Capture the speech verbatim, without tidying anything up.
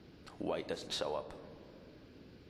Why it doesn't show up?